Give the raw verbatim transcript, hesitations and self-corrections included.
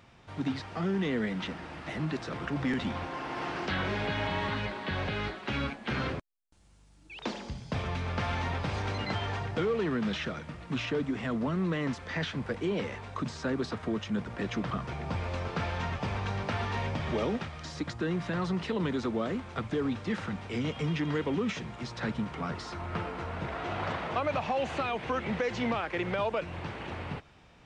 with his own air engine, and it's a little beauty. Earlier in the show, we showed you how one man's passion for air could save us a fortune at the petrol pump. Well, sixteen thousand kilometres away, a very different air engine revolution is taking place. I'm at the wholesale fruit and veggie market in Melbourne.